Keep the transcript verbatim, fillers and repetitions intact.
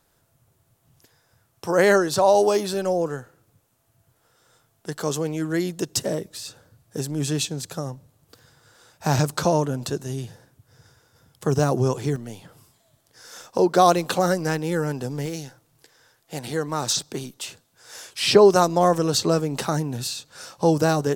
Prayer is always in order. Because when you read the text, as musicians come, I have called unto thee, for thou wilt hear me. O God, incline thine ear unto me, and hear my speech. Show thy marvelous loving kindness, O thou that